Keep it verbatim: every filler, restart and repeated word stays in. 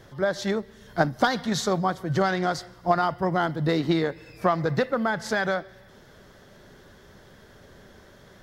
Bless you, and thank you so much for joining us on our program today here from the Diplomat Center